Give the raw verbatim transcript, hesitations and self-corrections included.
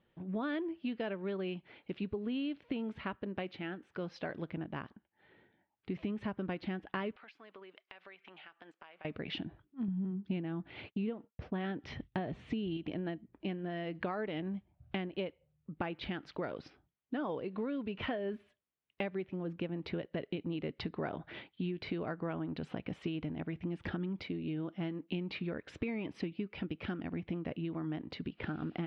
one, you got to really, if you believe things happen by chance, go start looking at that. Do things happen by chance? I personally believe everything happens by vibration. Mm-hmm. You know, you don't plant a seed in the in the garden and it by chance grows. No, it grew because everything was given to it that it needed to grow. You too are growing just like a seed, and everything is coming to you and into your experience so you can become everything that you were meant to become. And